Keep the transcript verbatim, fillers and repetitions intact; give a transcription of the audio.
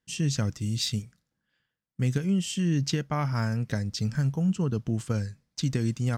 是小提醒，每个运势皆包含感情和工作的部分，记得一定要